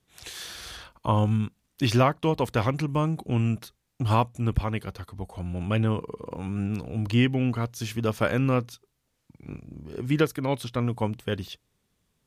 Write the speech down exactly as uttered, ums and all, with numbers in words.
Ähm, ich lag dort auf der Hantelbank und habe eine Panikattacke bekommen. Und meine ähm, Umgebung hat sich wieder verändert. Wie das genau zustande kommt, werde ich